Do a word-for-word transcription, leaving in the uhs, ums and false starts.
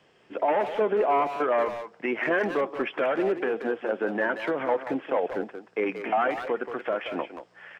He's also the author of The Handbook for Starting a Business as a Natural Health Consultant, a Guide for the Professional.